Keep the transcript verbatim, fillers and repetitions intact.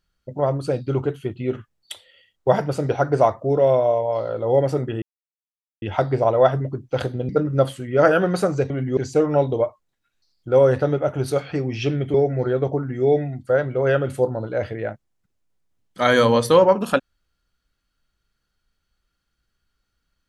ممكن واحد مثلا يديله كتف يطير. واحد مثلا بيحجز على الكوره، لو هو مثلا بيحجز على واحد ممكن تتاخد منه، يهتم بنفسه يعمل مثلا زي اليوم كريستيانو رونالدو بقى، اللي هو يهتم باكل صحي والجيم طول يوم ورياضه كل يوم، فاهم؟ اللي هو يعمل فورمه من الاخر يعني. ايوه، بس هو برضه خلي